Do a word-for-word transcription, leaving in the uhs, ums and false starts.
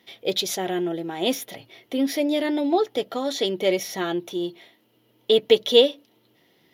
e ci saranno le maestre, ti insegneranno molte cose interessanti. E perché?